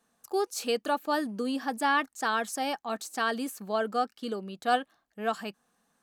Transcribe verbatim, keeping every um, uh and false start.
यसको क्षेत्रफल दुई हजार चार सय अठचालिस वर्ग किलोमिटर रहेको